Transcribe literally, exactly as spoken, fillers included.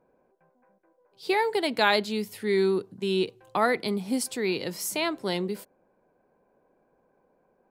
Here I'm going to guide you through the art and history of sampling before